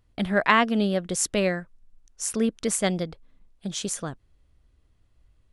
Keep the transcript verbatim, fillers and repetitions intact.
In her agony of despair, sleep descended, and she slept.